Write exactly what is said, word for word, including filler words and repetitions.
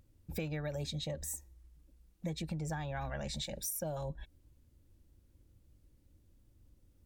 figure relationships, that you can design your own relationships. So